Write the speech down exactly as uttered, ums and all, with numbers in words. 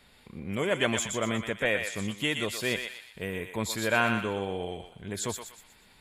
Noi abbiamo sicuramente perso. Mi chiedo se, eh, considerando le sofferenze